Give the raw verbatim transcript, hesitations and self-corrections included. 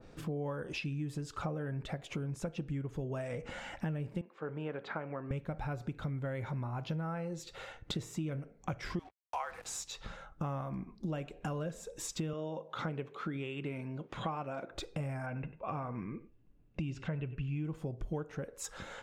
for she uses color and texture in such a beautiful way. And I think for me, at a time where makeup has become very homogenized, to see an, a true artist um, like Ellis still kind of creating product and um, these kind of beautiful portraits